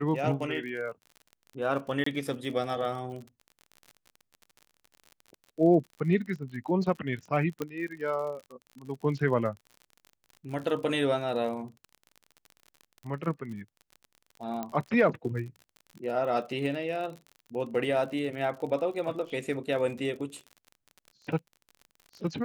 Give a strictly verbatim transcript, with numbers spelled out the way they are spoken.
मेरे को यार भूख लग पनीर रही है यार। यार पनीर की सब्जी बना रहा हूँ। ओ पनीर की सब्जी, कौन सा पनीर? शाही पनीर या मतलब कौन से वाला? मटर पनीर बना रहा हूँ। मटर पनीर हाँ आती है आपको भाई? यार आती है ना यार, बहुत बढ़िया आती है। मैं आपको बताऊँ क्या, मतलब कैसे क्या बनती है कुछ। सच सच में